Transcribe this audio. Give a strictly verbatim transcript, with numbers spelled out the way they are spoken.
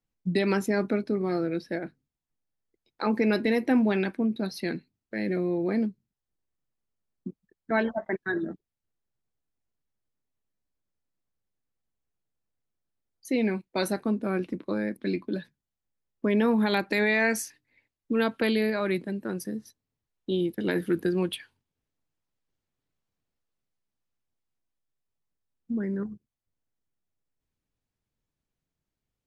demasiado perturbador, o sea, aunque no tiene tan buena puntuación, pero bueno, vale la pena verlo. Sí, no, pasa con todo el tipo de películas. Bueno, ojalá te veas una peli ahorita entonces y te la disfrutes mucho. Bueno.